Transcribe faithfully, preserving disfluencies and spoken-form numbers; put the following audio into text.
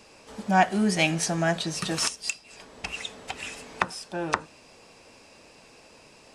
not oozing so much as just the spoon.